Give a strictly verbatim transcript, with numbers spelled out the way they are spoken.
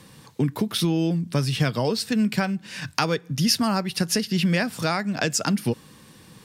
und gucke so, was ich herausfinden kann. Aber diesmal habe ich tatsächlich mehr Fragen als Antworten.